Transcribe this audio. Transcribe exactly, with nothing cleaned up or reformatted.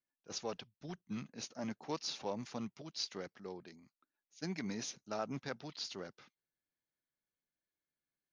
Das Wort "booten" ist eine Kurzform von Bootstrap-Loading, sinngemäß Laden per Bootstrap.